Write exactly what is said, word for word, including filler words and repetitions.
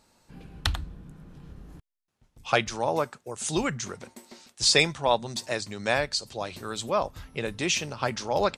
Hydraulic or fluid driven. The same problems as pneumatics apply here as well. In addition, hydraulic